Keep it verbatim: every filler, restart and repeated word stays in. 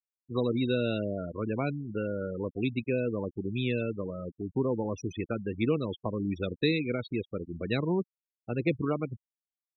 de la vida rellevant de la política, de l'economia, de la cultura o de la societat de Girona. Els parla Lluís Arter, gràcies per acompanyar-nos en aquest programa